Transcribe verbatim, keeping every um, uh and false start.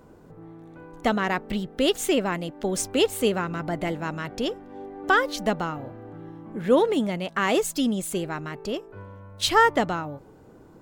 તમારા પ્રીપેડ સેવાને પોસ્ટપેડ સેવામાં બદલવા માટે પાંચ દબાવો. રોમિંગ અને આઈએસટીની સેવા માટે છ દબાવો.